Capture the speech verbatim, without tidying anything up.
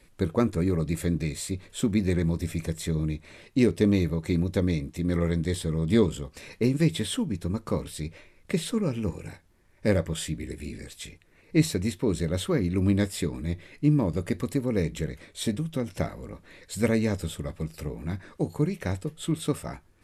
Per quanto io lo difendessi, subì delle modificazioni. Io temevo che i mutamenti me lo rendessero odioso, e invece subito m'accorsi che solo allora era possibile viverci. Essa dispose la sua illuminazione in modo che potevo leggere seduto al tavolo, sdraiato sulla poltrona o coricato sul sofà.